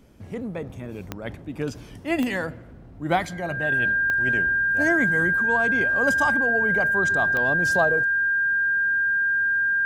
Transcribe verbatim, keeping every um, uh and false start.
Hidden Bed Canada Direct, because in here, we've actually got a bed hidden. We do. Yeah. Very, very cool idea. Well, let's talk about what we got first off, though. Let me slide out.